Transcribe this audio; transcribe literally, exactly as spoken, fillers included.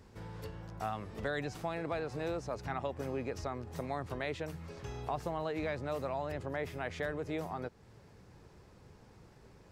Um, very disappointed by this news. I was kind of hoping we'd get some, some more information. Also want to let you guys know that all the information I shared with you on the